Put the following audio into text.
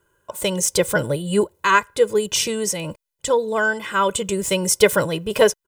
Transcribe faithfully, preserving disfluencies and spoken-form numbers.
things differently. You actively choosing to learn how to do things differently, because